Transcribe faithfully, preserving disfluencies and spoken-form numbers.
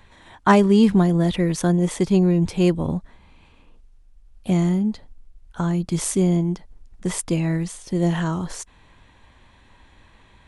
I leave my letters on the sitting room table, and I descend the stairs to the house.